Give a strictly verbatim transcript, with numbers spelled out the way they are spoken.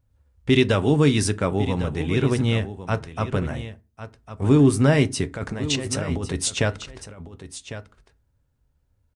передового языкового моделирования от OpenAI. Вы узнаете, как начать работать с чат-кот.